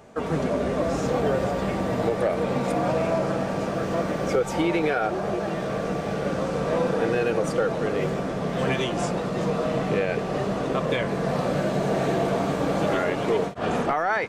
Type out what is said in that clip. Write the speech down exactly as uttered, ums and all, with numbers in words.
So it's heating up, and then it'll start printing. One of these. Yeah. Up there. All right, cool. All right.